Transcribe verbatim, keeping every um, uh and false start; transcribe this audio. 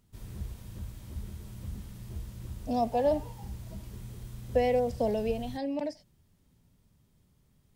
No, pero pero solo vienes a almorzar.